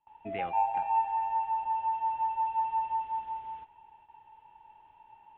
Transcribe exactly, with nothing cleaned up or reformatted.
되었다.